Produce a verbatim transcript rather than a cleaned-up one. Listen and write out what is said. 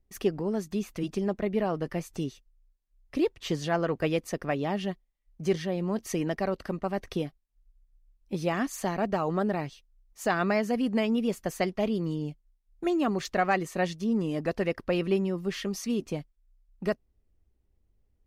Голос действительно пробирал до костей. Крепче сжала рукоять саквояжа, держа эмоции на коротком поводке. «Я Сара Дауман-Рай, самая завидная невеста Сальтаринии. Меня муштровали с рождения, готовя к появлению в высшем свете. Го...